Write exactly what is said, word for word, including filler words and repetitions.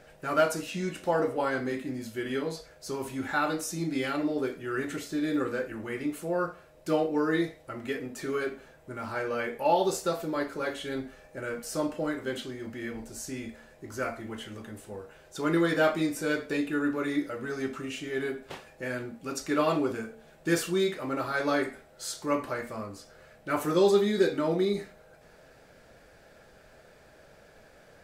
Now that's a huge part of why I'm making these videos. So if you haven't seen the animal that you're interested in or that you're waiting for, don't worry, I'm getting to it. I'm going to highlight all the stuff in my collection, and at some point eventually you'll be able to see exactly what you're looking for. So anyway, that being said, thank you everybody. I really appreciate it, and let's get on with it. This week I'm going to highlight scrub pythons. Now for those of you that know me,